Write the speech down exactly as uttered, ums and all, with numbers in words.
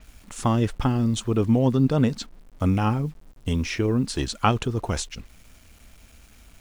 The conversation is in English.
Five pounds would have more than done it, and now insurance is out of the question.